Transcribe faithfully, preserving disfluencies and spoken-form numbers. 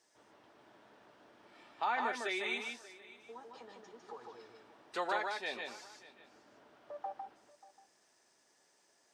Hi, Mercedes. What can I do for you? Directions. Directions.